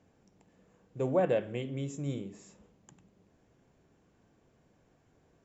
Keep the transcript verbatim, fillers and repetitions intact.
the weather made me sneeze